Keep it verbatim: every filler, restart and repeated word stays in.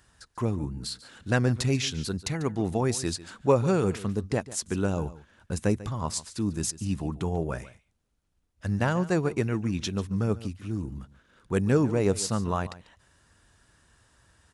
Groans, lamentations, and terrible voices were heard from the depths below as they passed through this evil doorway. And now they were in a region of murky gloom, where no ray of sunlight